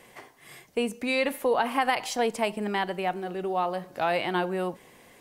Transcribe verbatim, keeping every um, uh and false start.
These beautiful, I have actually taken them out of the oven a little while ago, and I will